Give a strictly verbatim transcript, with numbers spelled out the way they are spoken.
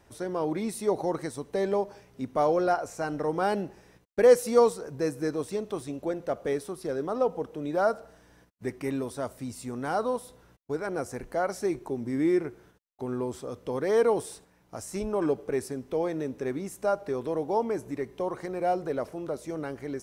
José Mauricio, Jorge Sotelo y Paola San Román. Precios desde doscientos cincuenta pesos y además la oportunidad de que los aficionados puedan acercarse y convivir con los toreros. Así nos lo presentó en entrevista Teodoro Gómez, director general de la Fundación Ángeles